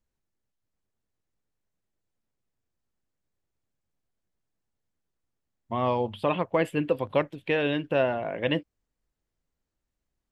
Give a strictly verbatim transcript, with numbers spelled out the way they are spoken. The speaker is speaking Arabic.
ما هو بصراحة كويس ان انت فكرت في كده، ان انت غنيت